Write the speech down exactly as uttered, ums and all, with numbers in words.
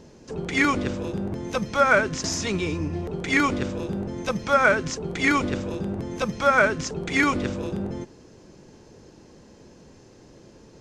Beautiful. The birds singing. Beautiful. The birds beautiful. The birds beautiful.